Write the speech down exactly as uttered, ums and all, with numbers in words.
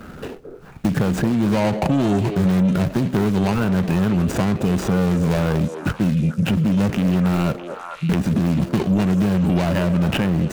Because he was all cool, and I think there was a line at the end when Santos says, like, just be lucky you're not basically one of them who I have in the chains.